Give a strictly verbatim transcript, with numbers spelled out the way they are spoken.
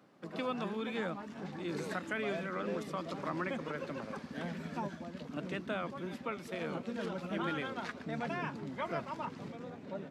ಪ್ರತಿಯೊಂದು ಊರಿಗೆ ಈ ಸರ್ಕಾರಿ ಯೋಜನೆಗಳನ್ನು ಮುಟ್ಟಿಸುವಂಥ ಪ್ರಾಮಾಣಿಕ ಪ್ರಯತ್ನ ಮಾಡೋದು ಅತ್ಯಂತ ಪ್ರಿನ್ಸಿಪಲ್ ಎಮ್ ಎಲ್ ಎ